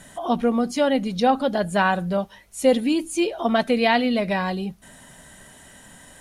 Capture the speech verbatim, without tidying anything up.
o promozione di gioco d'azzardo, servizi o materiali legali.